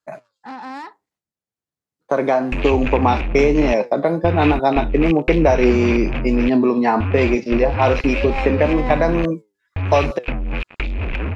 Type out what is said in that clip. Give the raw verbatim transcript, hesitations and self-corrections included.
Heeh. Tergantung pemakainya ya, kadang kan anak-anak ini mungkin dari ininya belum nyampe gitu ya, harus ngikutin kan kadang konten